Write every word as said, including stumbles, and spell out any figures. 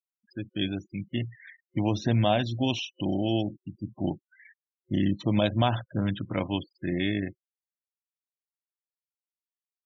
você fez assim que, que você mais gostou, que tipo, que foi mais marcante para você?